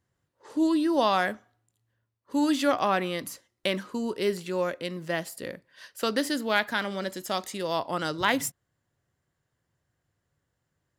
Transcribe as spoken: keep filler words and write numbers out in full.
Who you are, who's your audience, and who is your investor. So this is where I kind of wanted to talk to you all on a lifestyle